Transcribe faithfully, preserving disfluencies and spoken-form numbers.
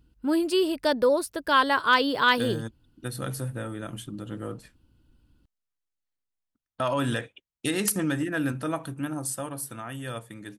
मुंहिंजी हिक दोस्त काल्ह आई आहे. آه، ده سؤال سهل أوي، لا مش الدرجة دي. أقول لك إيه اسم المدينة اللي انطلقت منها الثورة الصناعية في إنجلترا؟